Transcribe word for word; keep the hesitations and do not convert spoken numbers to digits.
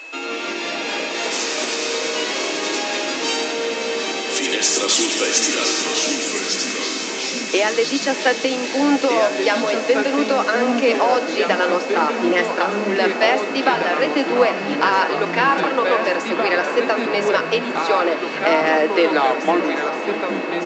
Finestra sul festival. E alle diciassette in punto diamo il benvenuto anche oggi dalla nostra finestra sul festival. Rete due a Locarno per seguire la settantunesima edizione eh, del